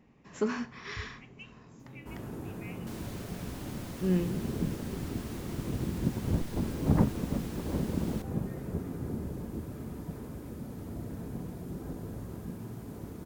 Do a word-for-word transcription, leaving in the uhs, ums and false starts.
so mm